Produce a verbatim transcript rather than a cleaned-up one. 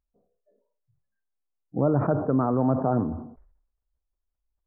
ولا حتى معلومات عامة.